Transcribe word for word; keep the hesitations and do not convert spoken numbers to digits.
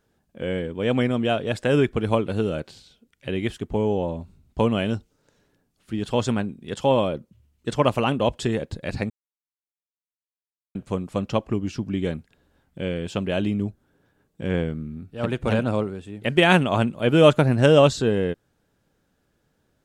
Øh, hvor jeg må indrømme, jeg, jeg er stadigvæk på det hold, der hedder, at, at A G F skal prøve, at, prøve noget andet. Fordi jeg tror simpelthen, jeg tror, jeg tror der er for langt op til, at, at han for en, for en topklub i Superligaen, øh, som det er lige nu. Øh, jeg er jo lidt på han, et andet hold, vil jeg sige. Ja, det er han, og, han, og jeg ved også godt, han havde også... Øh,